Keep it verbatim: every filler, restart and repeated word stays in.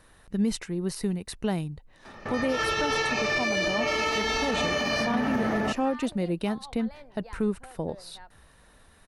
The mystery was soon explained, for they expressed to the Commandant their pleasure at finding that the charges made against him had proved false.